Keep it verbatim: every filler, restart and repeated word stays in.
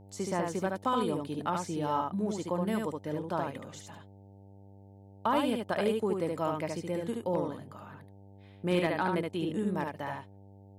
sisälsivät paljonkin asiaa muusikon neuvottelutaidoista. Aihetta ei kuitenkaan käsitelty ollenkaan. Meidän annettiin ymmärtää,